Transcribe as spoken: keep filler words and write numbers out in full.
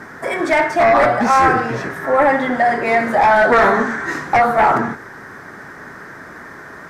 Inject him with um, four hundred milligrams of, um, of rum.